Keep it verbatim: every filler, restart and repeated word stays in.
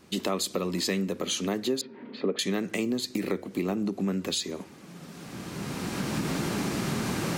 digitals per al disseny de personatges, seleccionant eines i recopilant documentació.